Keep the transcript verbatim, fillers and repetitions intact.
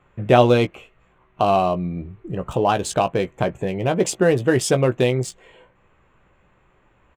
psychedelic, um, you know, kaleidoscopic type thing. And I've experienced very similar things